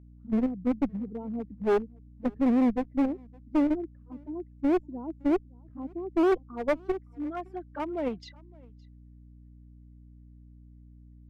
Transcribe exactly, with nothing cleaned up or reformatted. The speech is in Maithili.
हमरा बड्ड घबराहट भेल जखन हम देखलहुँ जे हमर खाताक शेष राशि खाताक लेल आवश्यक सीमा सँ कम अछि।